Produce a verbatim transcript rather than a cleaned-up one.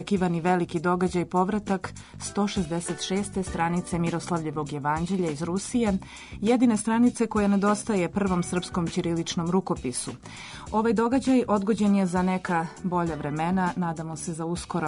Očekivani veliki događaj povratak sto šezdeset šeste stranice Miroslavljevog evanđelja iz Rusije, jedine stranice koja nedostaje prvom srpskom ćiriličnom rukopisu. Ovaj događaj odgođen je za neka bolja vremena, nadamo se za uskoro.